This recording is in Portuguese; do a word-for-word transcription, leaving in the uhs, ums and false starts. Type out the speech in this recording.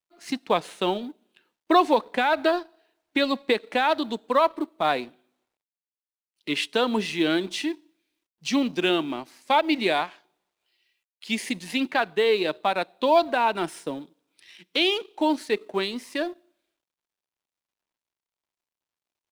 situação provocada pelo pecado do próprio pai. Estamos diante de um drama familiar que se desencadeia para toda a nação em consequência